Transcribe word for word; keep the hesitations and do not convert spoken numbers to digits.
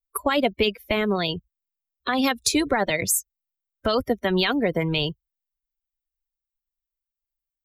quite a big family. I have two brothers, both of them younger than me.